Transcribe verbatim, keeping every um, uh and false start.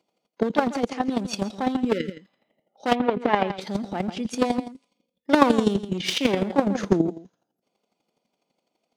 不断在他面前欢悦，欢悦在尘寰之间，乐意与世人共处。